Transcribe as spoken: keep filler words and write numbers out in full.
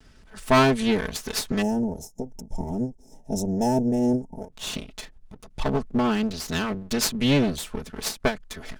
For five years this man was looked upon as a madman or a cheat, but the public mind is now disabused with respect to him.